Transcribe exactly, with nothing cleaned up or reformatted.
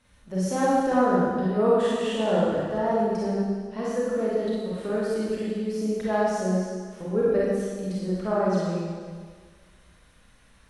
The South Down and Yorkshire Show at Darlington has the credit for first introducing classes for whippets into the prize ring.